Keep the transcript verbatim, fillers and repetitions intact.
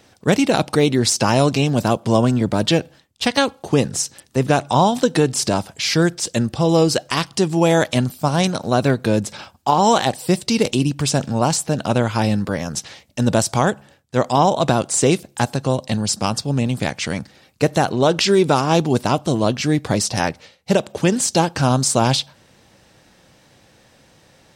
Ready to upgrade your style game without blowing your budget? Check out Quince. They've got all the good stuff, shirts and polos, activewear, and fine leather goods, all at fifty to eighty percent less than other high-end brands. And the best part? They're all about safe, ethical, and responsible manufacturing. Get that luxury vibe without the luxury price tag. Hit up quince.com slash